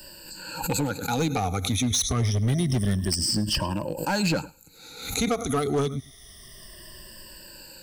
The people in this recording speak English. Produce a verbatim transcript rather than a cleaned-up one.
Or something like Alibaba gives you exposure to many dividend businesses in China or Asia. Keep up the great work.